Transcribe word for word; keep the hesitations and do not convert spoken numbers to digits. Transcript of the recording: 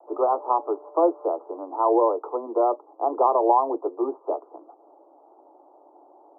the Grasshopper's fuzz section and how well it cleaned up and got along with the boost section.